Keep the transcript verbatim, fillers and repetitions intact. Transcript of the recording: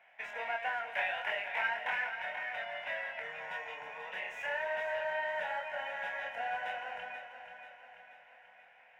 Jusqu'au matin faire des câlins pour les sapins.